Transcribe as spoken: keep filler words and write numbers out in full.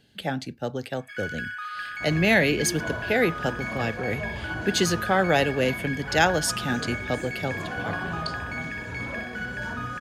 County Public Health Building. And Mary is with the Perry Public Library, which is a car ride away from the Dallas County Public Health Department.